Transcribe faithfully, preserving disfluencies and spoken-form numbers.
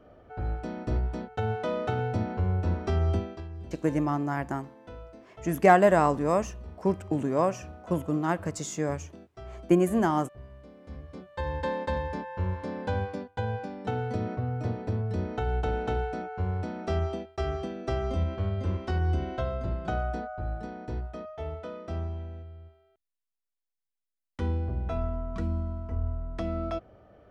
Limanlardan. Rüzgarlar ağlıyor, kurt uluyor, kuzgunlar kaçışıyor. Denizin ağzı